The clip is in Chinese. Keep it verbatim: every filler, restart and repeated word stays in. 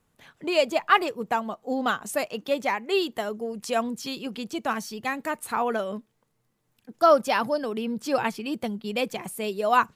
你的这压力有当无有嘛，所以会加食绿豆牛姜汁，尤其这段时间较操劳。还有食薰有啉酒，还是你长期咧食西药啊，